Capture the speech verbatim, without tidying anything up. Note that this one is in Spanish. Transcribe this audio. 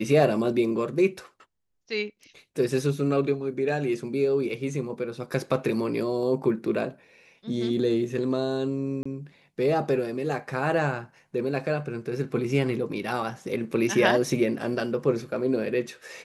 Y sí, era más bien gordito. Sí. Entonces eso es un audio muy viral y es un video viejísimo, pero eso acá es patrimonio cultural. Ujú. Y le dice el man, vea, pero deme la cara, deme la cara, pero entonces el policía ni lo miraba, el policía Ajá. sigue andando por su camino derecho.